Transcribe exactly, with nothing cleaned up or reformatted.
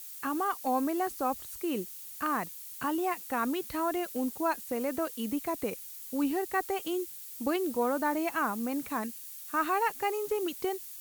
ᱟᱢᱟᱜ ᱚᱢᱮᱞᱟ soft skill ᱟᱨ ᱟᱞᱮᱭᱟᱜ ᱠᱟᱹᱢᱤ ᱴᱷᱟᱶ ᱨᱮ ᱩᱱᱠᱩᱣᱟᱜ ᱥᱮᱞᱮᱫᱚᱜ ᱤᱫᱤ ᱠᱟᱛᱮ ᱩᱭᱦᱟᱹᱨ ᱠᱟᱛᱮ ᱤᱧ ᱵᱟᱹᱧ ᱜᱚᱲᱚ ᱫᱟᱲᱮᱭᱟᱜᱼᱟ ᱢᱮᱱᱠᱷᱟᱱ ᱦᱟᱦᱟᱲᱟᱜ ᱠᱟᱹᱱᱟᱹᱧ ᱡᱮ ᱢᱤᱫᱴᱟᱝ